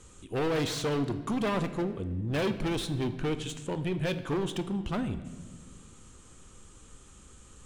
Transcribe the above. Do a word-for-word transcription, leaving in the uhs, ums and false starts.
He always sold a good article, and no person who purchased from him had cause to complain.